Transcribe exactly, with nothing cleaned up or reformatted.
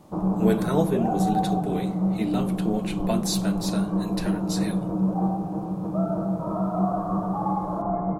When Alvin was a little boy, he loved to watch Bud Spencer and Terence Hill.